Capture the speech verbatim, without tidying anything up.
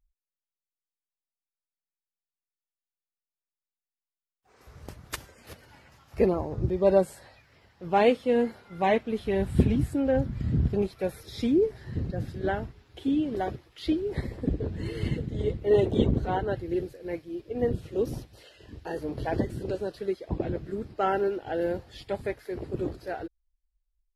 Genau, und über das weiche, weibliche, fließende bringe ich das Qi, das La, Ki, La, Qi, die Energie Prana, die Lebensenergie in den Fluss. Also im Klartext sind das natürlich auch alle Blutbahnen, alle Stoffwechselprodukte, alle